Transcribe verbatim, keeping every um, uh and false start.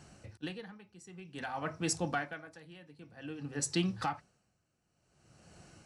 लेकिन हमें किसी भी गिरावट पे इसको बाय करना चाहिए। देखिए वैल्यू इन्वेस्टिंग काफी